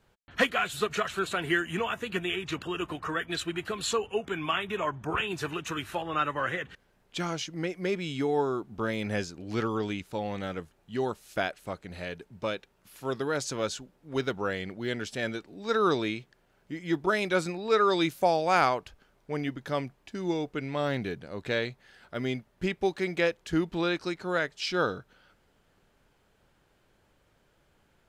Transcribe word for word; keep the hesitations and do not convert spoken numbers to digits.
Hey guys, what's up? Josh Feuerstein here. You know, I think in the age of political correctness, we become so open-minded, our brains have literally fallen out of our head. Josh, may maybe your brain has literally fallen out of your fat fucking head, but for the rest of us with a brain, we understand that literally, your brain doesn't literally fall out when you become too open-minded, okay? I mean, people can get too politically correct, sure.